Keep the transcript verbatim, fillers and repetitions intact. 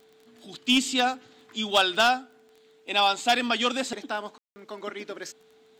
justicia, igualdad, en avanzar en mayor desarrollo. Estamos con, con gorrito presente.